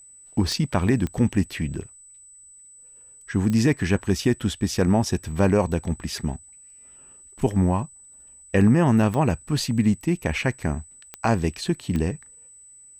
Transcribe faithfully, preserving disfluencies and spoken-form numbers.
aussi parler de complétude. Je vous disais que j'appréciais tout spécialement cette valeur d'accomplissement. Pour moi, elle met en avant la possibilité qu'a chacun, avec ce qu'il est,